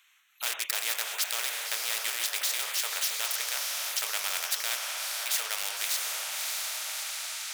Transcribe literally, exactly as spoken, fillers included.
El vicariat apostòlic tenia jurisdicció sobre Sud-àfrica, sobre Madagascar i sobre Maurici.